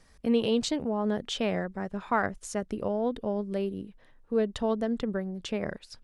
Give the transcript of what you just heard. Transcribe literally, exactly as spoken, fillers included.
In the ancient walnut chair by the hearth sat the old, old lady who had told them to bring the chairs.